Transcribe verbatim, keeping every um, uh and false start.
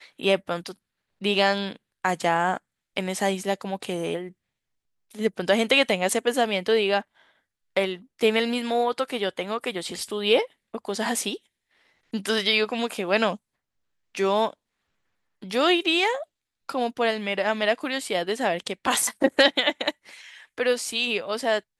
y de pronto digan allá en esa isla como que él, de pronto hay gente que tenga ese pensamiento, diga, él tiene el mismo voto que yo tengo, que yo sí estudié, o cosas así. Entonces yo digo como que, bueno, yo, yo iría como por el mera, la mera curiosidad de saber qué pasa. Pero sí, o sea.